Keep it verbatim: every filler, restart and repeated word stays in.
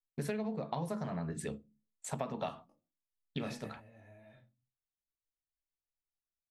で、それが僕は青魚なんですよ。サバとか、イワシとか。へ